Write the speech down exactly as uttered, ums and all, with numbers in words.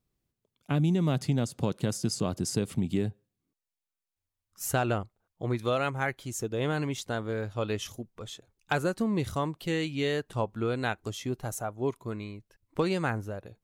امین متین از پادکست ساعت صفر میگه سلام، امیدوارم هر کی صدای منو میشنوه حالش خوب باشه. ازتون میخوام که یه تابلو نقاشی رو تصور کنید با یه منظره.